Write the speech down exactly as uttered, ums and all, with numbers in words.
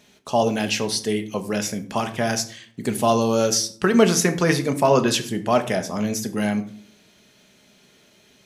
called The Natural State of Wrestling Podcast. You can follow us pretty much the same place you can follow District three Podcast, on Instagram,